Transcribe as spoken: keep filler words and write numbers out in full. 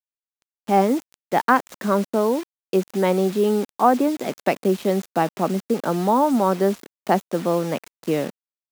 Hence, the Arts Council is managing audience expectations by promising a more modest festival next year.